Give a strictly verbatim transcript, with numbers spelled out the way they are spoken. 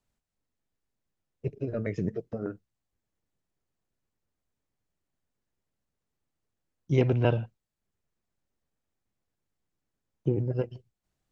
Itu nggak make sense, betul. Iya benar, iya benar lagi.